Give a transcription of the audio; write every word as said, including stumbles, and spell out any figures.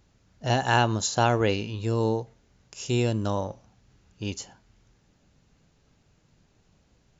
I am sorry you couldn't know it.